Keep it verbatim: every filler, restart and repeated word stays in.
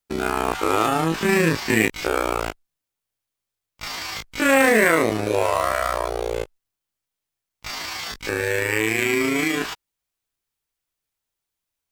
Another visitor. Stay a while. Stay